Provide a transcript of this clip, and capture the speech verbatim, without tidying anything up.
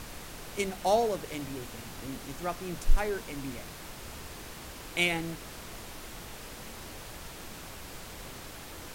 in all of N B A games, in, throughout the entire N B A. And